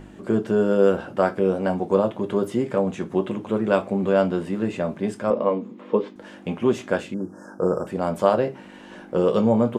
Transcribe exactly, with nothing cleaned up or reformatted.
Cât dacă ne-am bucurat cu toții că au început lucrările acum doi ani de zile și am prins că am fost incluși ca și finanțare, în momentul